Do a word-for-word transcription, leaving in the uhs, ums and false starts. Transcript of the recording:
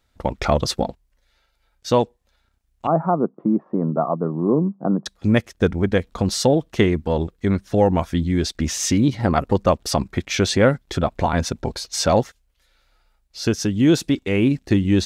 on cloud as well. So I have a P C in the other room, and it's connected with a console cable in form of a U S B C, and I put up some pictures here to the appliance box itself. So it's a U S B A to U S